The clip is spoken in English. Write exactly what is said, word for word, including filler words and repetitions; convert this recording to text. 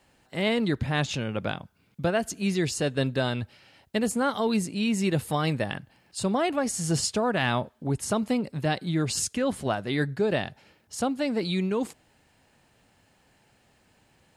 and you're passionate about. But that's easier said than done, and it's not always easy to find that. So my advice is to start out with something that you're skillful at, that you're good at, something that you know